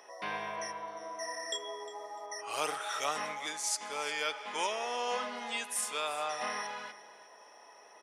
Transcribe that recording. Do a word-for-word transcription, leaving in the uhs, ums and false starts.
Архангельская конница